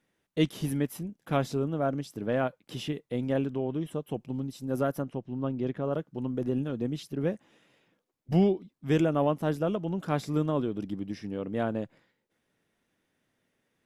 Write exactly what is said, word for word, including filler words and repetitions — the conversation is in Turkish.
ek hizmetin karşılığını vermiştir. Veya kişi engelli doğduysa toplumun içinde zaten toplumdan geri kalarak bunun bedelini ödemiştir ve bu verilen avantajlarla bunun karşılığını alıyordur gibi düşünüyorum. Yani